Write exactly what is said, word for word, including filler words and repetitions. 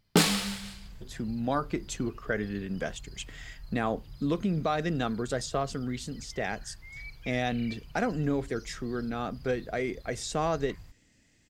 to market to accredited investors. Now, looking by the numbers, I saw some recent stats, and I don't know if they're true or not, but I, I saw that